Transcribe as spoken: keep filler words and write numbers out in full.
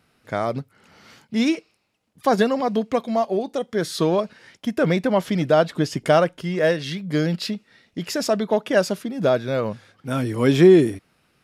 E fazendo uma dupla com uma outra pessoa que também tem uma afinidade com esse cara que é gigante e que você sabe qual que é essa afinidade, né? Não, e hoje